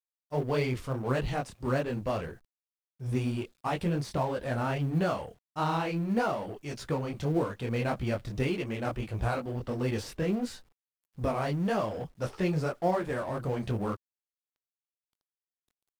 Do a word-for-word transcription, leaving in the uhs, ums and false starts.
away from Red Hat's bread and butter. The, I can install it and I know, I know it's going to work. It may not be up to date, it may not be compatible with the latest things, but I know the things that are there are going to work.